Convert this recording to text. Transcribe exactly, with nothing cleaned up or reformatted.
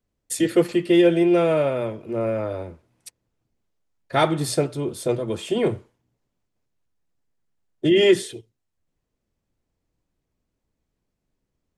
Recife, eu fiquei ali na, na Cabo de Santo, Santo Agostinho. Isso.